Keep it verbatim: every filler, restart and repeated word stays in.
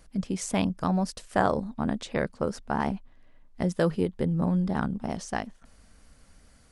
and he sank, almost fell, on a chair close by, as though he had been mown down by a scythe.